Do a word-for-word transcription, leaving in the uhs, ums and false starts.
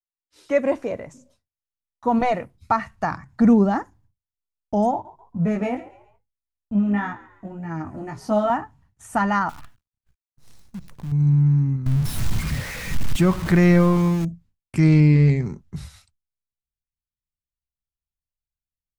¿Qué prefieres? ¿Comer pasta cruda o beber una, una, una soda salada? Mm, yo creo que